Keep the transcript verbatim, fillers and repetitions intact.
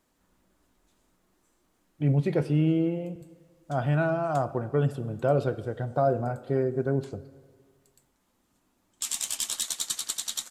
Y música así ajena a, por ejemplo, el instrumental, o sea, que sea cantada, además, ¿qué, qué te gusta?